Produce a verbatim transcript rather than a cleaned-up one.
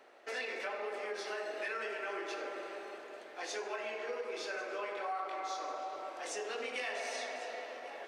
I think a couple of years later, they don't even know each other. I said, what are you doing? He said, I'm going to Arkansas. I said, let me guess.